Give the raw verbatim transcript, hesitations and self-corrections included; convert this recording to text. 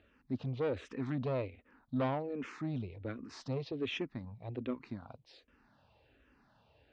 We conversed every day, long and freely, about the state of the shipping and the dockyards.